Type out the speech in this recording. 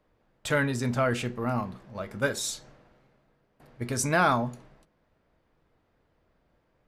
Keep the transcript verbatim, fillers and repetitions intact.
turn his entire ship around like this. Because now